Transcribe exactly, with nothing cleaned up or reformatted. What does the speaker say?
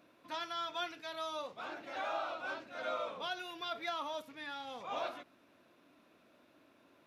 थाना बंद करो, बंद करो, बंद करो। बालू माफिया होश में आओ।